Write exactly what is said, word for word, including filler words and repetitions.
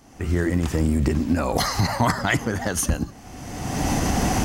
To hear anything you didn't know. All right, with that said.